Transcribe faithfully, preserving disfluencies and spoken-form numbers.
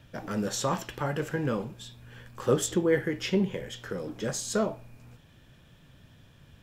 on the soft part of her nose, close to where her chin hairs curled just so.